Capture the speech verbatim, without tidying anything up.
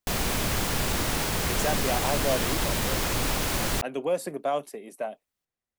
Exactly, I, I'd rather eat my food. And the worst thing about it is that